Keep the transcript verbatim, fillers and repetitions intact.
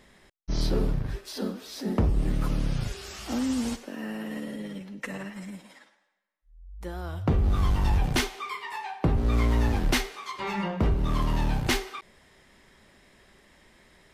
So, so cynical. I'm a bad guy. Duh.